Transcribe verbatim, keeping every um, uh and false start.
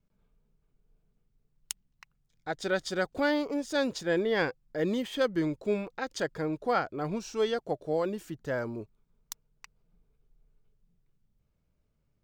Akyerɛkyerɛkwan nsɛnkyerɛnne a ani hwɛ benkum akyɛ kanko a n'ahosuo yɛ kɔkɔɔ ne fitaa mu.